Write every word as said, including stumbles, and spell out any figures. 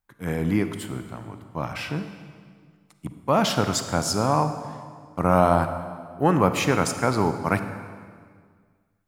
лекцию там вот Паше, и Паша рассказал про... Он вообще рассказывал про